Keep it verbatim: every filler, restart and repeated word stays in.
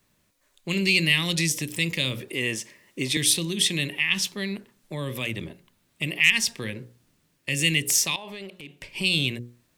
One of the analogies to think of is, is your solution an aspirin or a vitamin? An aspirin, as in it's solving a pain